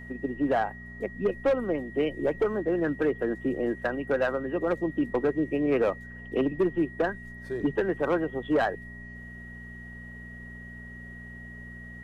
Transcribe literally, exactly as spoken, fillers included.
electricidad. Y, y actualmente y actualmente hay una empresa en, en San Nicolás donde yo conozco un tipo que es ingeniero electricista, sí, y está en desarrollo social.